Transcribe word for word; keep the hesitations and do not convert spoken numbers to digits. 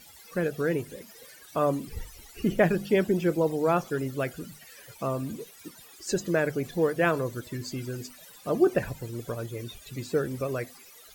credit for anything. Um, he had a championship level roster, and he's like um, systematically tore it down over two seasons uh, with the help of LeBron James, to be certain. But like